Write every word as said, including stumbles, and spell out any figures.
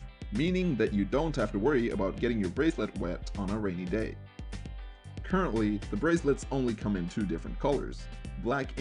meaning that you don't have to worry about getting your bracelet wet on a rainy day. Currently, the bracelets only come in two different colors, black